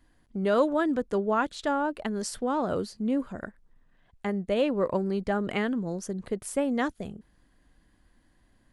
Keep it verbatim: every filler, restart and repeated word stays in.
No one but the watchdog and the swallows knew her, and they were only dumb animals and could say nothing.